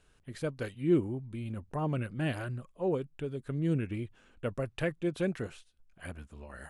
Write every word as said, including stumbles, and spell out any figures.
except that you, being a prominent man, owe it to the community to protect its interests," added the lawyer.